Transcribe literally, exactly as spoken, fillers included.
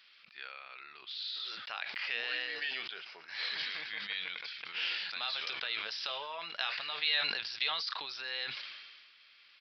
Dialus. Tak. W imieniu też powiem. W imieniu Mamy tutaj wesoło. A panowie, w związku z